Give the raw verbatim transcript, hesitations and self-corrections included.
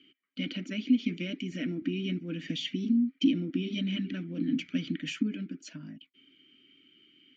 Der tatsächliche Wert dieser Immobilien wurde verschwiegen, die Immobilienhändler wurden entsprechend geschult und bezahlt.